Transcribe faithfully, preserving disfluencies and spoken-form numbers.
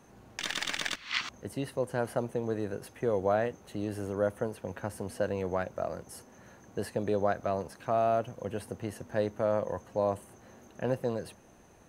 It's useful to have something with you that's pure white to use as a reference when custom setting your white balance. This can be a white balance card, or just a piece of paper or cloth, anything that's